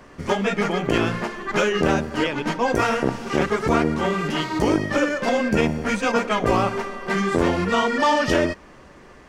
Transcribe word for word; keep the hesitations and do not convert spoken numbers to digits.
Bon mais buvons bien de la bière et du bon vin. Chaque fois qu'on y goûte, on est plus heureux qu'un roi. Plus on en mangeait,